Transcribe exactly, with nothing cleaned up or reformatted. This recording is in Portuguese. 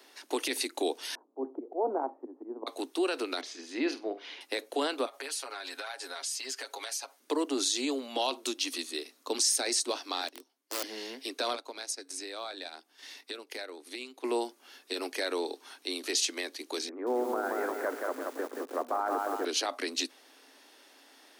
Por que ficou? Porque o narcisismo, a cultura do narcisismo é quando a personalidade narcísica começa a produzir um modo de viver, como se saísse do armário. Uhum. Então ela começa a dizer, olha, eu não quero vínculo, eu não quero investimento em coisa nenhuma, eu não quero ficar muito tempo no trabalho, porque eu já aprendi